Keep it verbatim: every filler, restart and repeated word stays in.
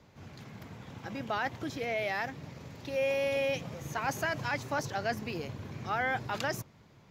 अभी बात कुछ ये है यार कि साथ साथ आज फर्स्ट अगस्त भी है और अगस्त